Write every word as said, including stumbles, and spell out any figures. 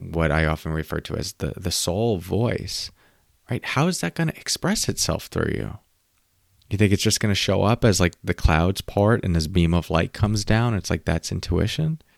what I often refer to as the, the soul voice, right? How is that going to express itself through you? You think it's just going to show up as like the clouds part and this beam of light comes down? It's like that's intuition?